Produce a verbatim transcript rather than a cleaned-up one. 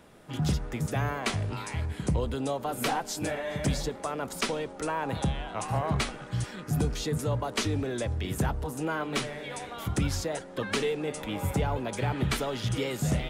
liczyć tych zdań. Od nowa zacznę, piszę pana w swoje plany. Aha. Znów się zobaczymy, lepiej zapoznamy. Wpiszę, to brymy, pizdział, nagramy coś, wierzę.